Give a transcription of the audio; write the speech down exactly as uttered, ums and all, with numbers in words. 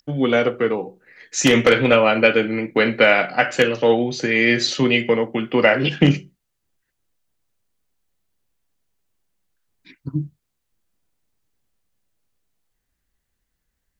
popular, pero siempre es una banda, teniendo en cuenta Axl Rose es un icono cultural.